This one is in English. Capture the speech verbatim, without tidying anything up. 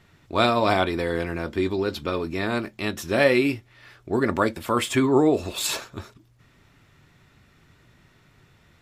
Well, howdy there, Internet people. It's Bo again, and today we're going to break the first two rules.